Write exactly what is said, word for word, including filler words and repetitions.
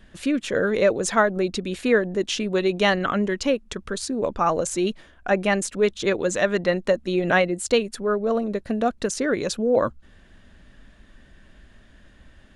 future, it was hardly to be feared that she would again undertake to pursue a policy against which it was evident that the United States were willing to conduct a serious war.